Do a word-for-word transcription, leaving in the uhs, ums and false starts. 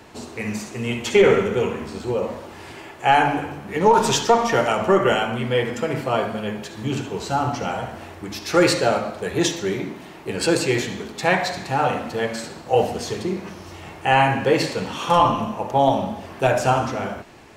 in, in the interior of the buildings as well. And in order to structure our program, we made a twenty-five minute musical soundtrack which traced out the history in association with text, Italian text, of the city, and based and hung upon that soundtrack